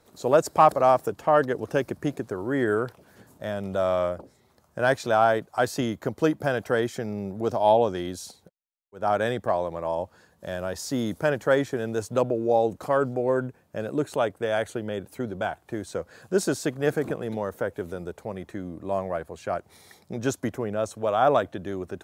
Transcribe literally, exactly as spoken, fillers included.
So let's pop it off the target. We'll take a peek at the rear, and uh, and actually I, I see complete penetration with all of these without any problem at all. And I see penetration in this double-walled cardboard, and it looks like they actually made it through the back too. So this is significantly more effective than the twenty-two long rifle shot. And just between us, what I like to do with the